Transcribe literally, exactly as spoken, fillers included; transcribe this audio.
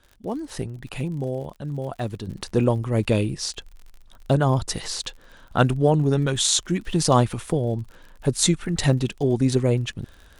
One thing became more and more evident the longer I gazed. An artist, and one with a most scrupulous eye for form, had superintended all these arrangements.